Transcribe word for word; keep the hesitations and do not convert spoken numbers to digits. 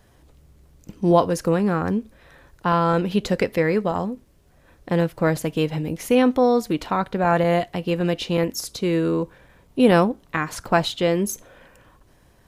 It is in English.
what was going on. Um, he took it very well. And of course, I gave him examples. We talked about it. I gave him a chance to, you know, ask questions.